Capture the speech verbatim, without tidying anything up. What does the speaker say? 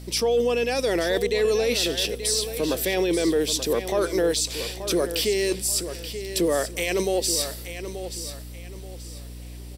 Control one another in our everyday relationships, from our family members to our partners, to our kids, to our animals.